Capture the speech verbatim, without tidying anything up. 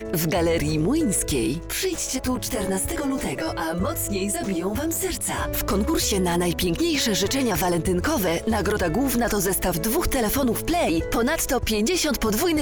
W Galerii Młyńskiej. Przyjdźcie tu czternastego lutego, a mocniej zabiją Wam serca. W konkursie na najpiękniejsze życzenia walentynkowe nagroda główna to zestaw dwóch telefonów Play, ponadto pięćdziesiąt podwójnych